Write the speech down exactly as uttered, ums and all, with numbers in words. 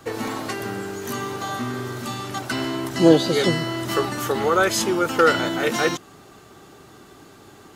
There's yeah, from from what I see with her, I. I, I